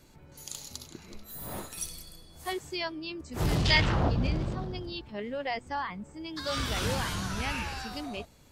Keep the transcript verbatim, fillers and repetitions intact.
설수영님 주술사 조끼는 성능이 별로라서 안 쓰는 건가요? 아니면 지금 매